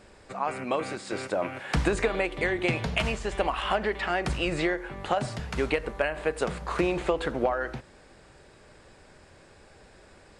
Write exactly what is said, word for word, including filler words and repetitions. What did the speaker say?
Osmosis system. This is going to make irrigating any system a hundred times easier, plus you'll get the benefits of clean filtered water